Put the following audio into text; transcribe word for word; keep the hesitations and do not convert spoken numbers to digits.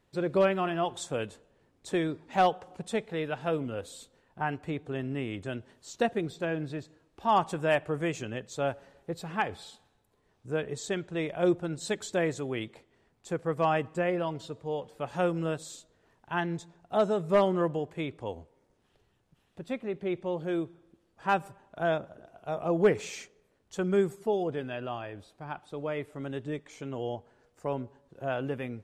that are going on in Oxford to help particularly the homeless and people in need. And Stepping Stones is part of their provision. It's a, it's a house that is simply open six days a week to provide day-long support for homeless and other vulnerable people, particularly people who have a, a, a wish to move forward in their lives, perhaps away from an addiction or from uh, living